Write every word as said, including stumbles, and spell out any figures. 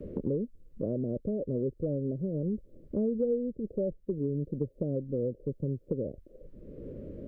Me, while my partner was playing the hand, I rose and crossed the room to the sideboard for some cigarettes.